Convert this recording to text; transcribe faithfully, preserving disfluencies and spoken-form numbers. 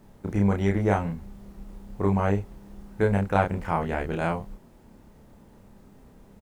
พิมพ์วันนี้หรือยังรู้ไหมเรื่องนั้นกลายเป็นข่าวใหญ่ไปแล้ว